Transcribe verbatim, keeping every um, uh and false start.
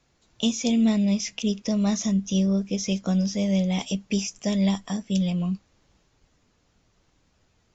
Es el manuscrito más antiguo que se conoce de la Epístola a Filemón.